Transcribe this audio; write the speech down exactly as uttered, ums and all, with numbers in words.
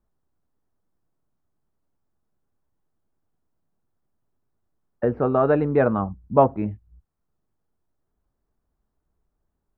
El soldado del invierno, Bucky.